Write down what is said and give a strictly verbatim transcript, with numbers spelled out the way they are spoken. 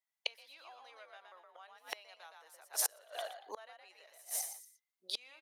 If you only remember one thing about this episode, let it be this. You